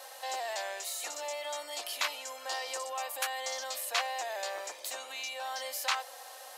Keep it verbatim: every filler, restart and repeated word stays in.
You hate on the kid, you met your wife had an affair. To be honest, I